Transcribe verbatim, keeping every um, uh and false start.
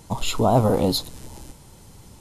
Or whatever it is.